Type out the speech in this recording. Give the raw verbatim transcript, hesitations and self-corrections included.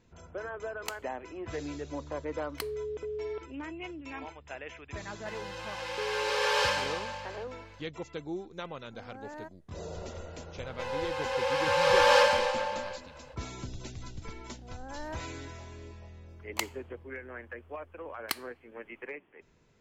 به نظر من در این زمینه معتقدم من نمیدونم ما مطلع شدیم به نظر اونها. الو الو یک گفتگو نمانند هر گفتگو. شنونده گفتگوی دیگه هستید. El dieciocho de julio del noventa y cuatro a las nueve cincuenta y tres